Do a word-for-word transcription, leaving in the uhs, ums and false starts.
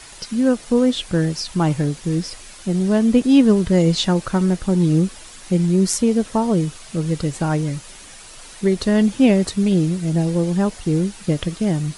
You are foolish birds, my herders, and when the evil day shall come upon you, and you see the folly of your desire, return here to me, and I will help you yet again.